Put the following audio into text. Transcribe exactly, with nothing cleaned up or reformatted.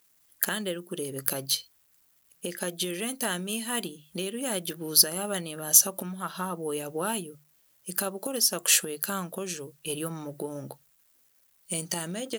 kandi erikureebeka gye. Ekagirira entaama ihari reero yagibuuza yaaba neebaasa kumuhaho aha bwoya bwayo ekabukoresa kushweka aha nkojo eri omu mugongo. Entaama egi